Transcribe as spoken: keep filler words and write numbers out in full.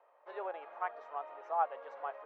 to do any practice runs on this either, just my